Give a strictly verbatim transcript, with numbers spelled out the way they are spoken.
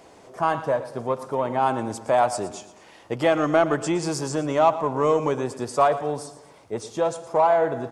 context of what's going on in this passage. Again, remember, Jesus is in the upper room with his disciples. It's just prior to the